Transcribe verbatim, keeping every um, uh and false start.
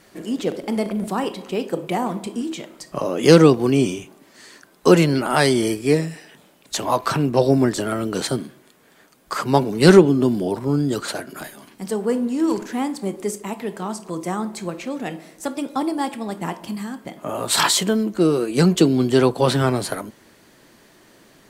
Egypt and then invite Jacob down to Egypt. 어, 여러분이 어린 아이에게 정확한 복음을 전하는 것은 그만큼 여러분도 모르는 역사를 나요. And so when you transmit this accurate gospel down to our children, something unimaginable like that can happen. 어, 사실은 그 영적 문제로 고생하는 사람,